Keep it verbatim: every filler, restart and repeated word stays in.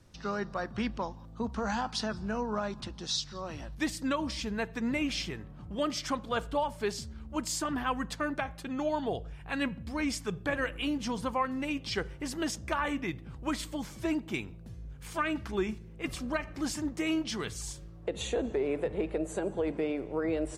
destroyed by people who perhaps have no right to destroy it. This notion that the nation, once Trump left office, would somehow return back to normal and embrace the better angels of our nature is misguided, wishful thinking. Frankly, it's reckless and dangerous. It should be that he can simply be reinstated.